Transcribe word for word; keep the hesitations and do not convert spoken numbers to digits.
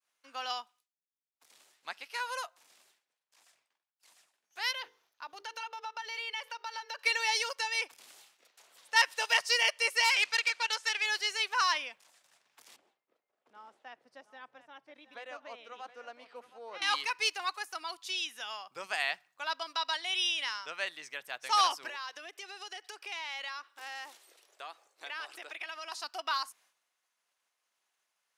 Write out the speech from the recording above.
Angolo. Ma che cavolo? Per? Ha buttato la bomba ballerina e sta ballando anche lui, aiutami! Steph, dove accidenti sei? Perché quando servi non ci sei mai? No, Steph, cioè sei una persona terribile. Però ho trovato l'amico fuori. Eh, ho capito, ma questo mi ha ucciso. Dov'è? Con la bomba ballerina. Dov'è il disgraziato? Sopra, dove ti avevo detto che era. Eh. No. Grazie, perché l'avevo lasciato basso.